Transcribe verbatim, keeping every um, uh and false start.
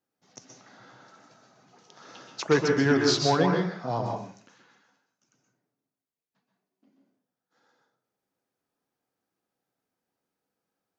It's great to be here this morning. Um,